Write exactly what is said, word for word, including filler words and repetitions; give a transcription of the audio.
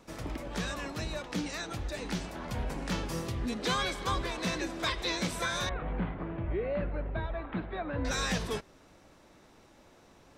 Everybody just feeling life.